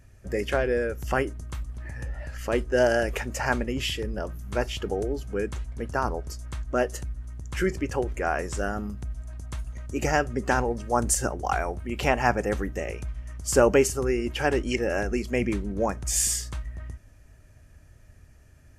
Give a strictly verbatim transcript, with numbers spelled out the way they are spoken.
They try to fight fight the contamination of vegetables with McDonald's. But truth be told, guys, um, you can have McDonald's once in a while. You can't have it every day. So basically, try to eat it at least maybe once